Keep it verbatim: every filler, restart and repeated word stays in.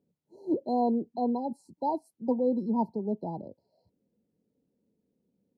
And and that's that's the way that you have to look at it.